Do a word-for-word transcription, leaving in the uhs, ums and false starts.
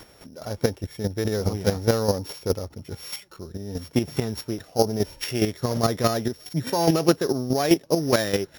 I think you've seen videos oh, of yeah. things. Everyone stood up and just screamed. Steve Sansweet holding his cheek. Oh my God, you you fall in love with it right away.